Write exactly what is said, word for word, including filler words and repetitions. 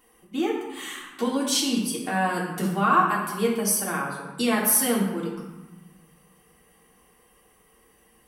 Ответ. Получить э, два ответа сразу и оценку рекламы.